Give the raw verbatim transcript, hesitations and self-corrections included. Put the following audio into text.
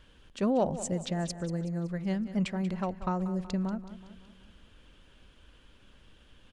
"Joel," said Jasper, leaning over him and trying to help Polly lift him up.